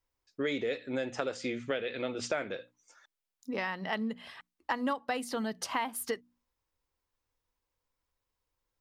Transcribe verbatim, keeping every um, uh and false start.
read it and then tell us you've read it and understand it. Yeah, and and, and not based on a test.